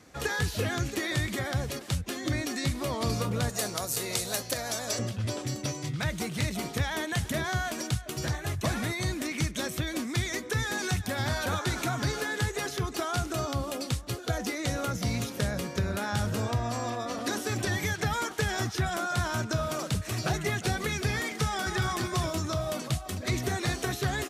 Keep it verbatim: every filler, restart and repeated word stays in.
Tessen téged, mindig boldog legyen az életed. Megígérjük te neked, hogy mindig itt leszünk mi te neked. Csabika, minden egyes utadon legyél az Istentől áldott. Köszön téged a te családod, legyél te mindig nagyon boldog. Isten érte senki